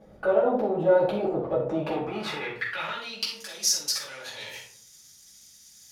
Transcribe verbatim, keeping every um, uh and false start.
कर्ण पूजा की उत्पत्ति के पीछे कहानी के कई संस्करण हैं।